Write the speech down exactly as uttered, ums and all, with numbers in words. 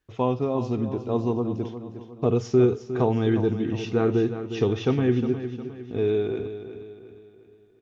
Tefatı azalabilir, azalabilir. Parası kalmayabilir, bir işlerde çalışamayabilir. Ee,